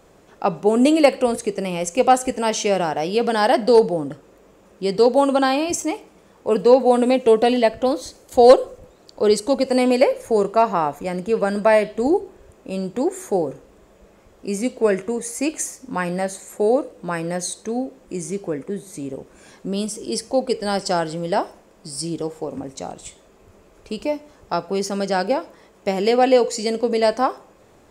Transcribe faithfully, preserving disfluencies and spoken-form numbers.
अब bonding electrons कितने हैं, इसके पास कितना शेयर आ रहा है, ये बना रहा है दो बॉन्ड, ये दो बॉन्ड बनाए हैं इसने, और दो बॉन्ड में टोटल इलेक्ट्रॉन्स फोर, और इसको कितने मिले, फोर का हाफ, यानी कि one by two into four is equal to six minus four minus two is equal to zero. Means इसको कितना चार्ज मिला, ज़ीरो फॉर्मल चार्ज। ठीक है, आपको ये समझ आ गया। पहले वाले ऑक्सीजन को मिला था